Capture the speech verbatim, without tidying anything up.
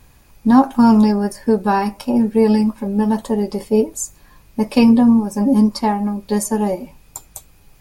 Not only was Houbaiki reeling from military defeats, the kingdom was in internal disarray.